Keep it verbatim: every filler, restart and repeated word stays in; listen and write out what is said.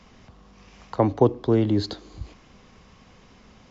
компот плейлист